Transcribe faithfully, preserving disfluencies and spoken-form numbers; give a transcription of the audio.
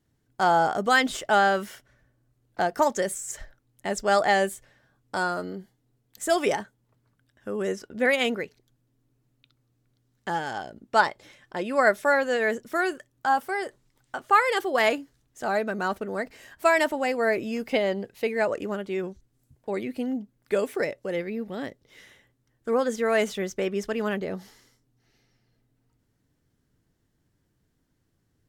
uh, a bunch of uh, cultists, as well as um, Sylvia, who is very angry. Uh, but uh, you are further, further, uh, fur, uh, far enough away. Sorry, my mouth wouldn't work. Far enough away where you can figure out what you want to do, or you can go for it, whatever you want. The world is your oysters, babies. What do you want to do?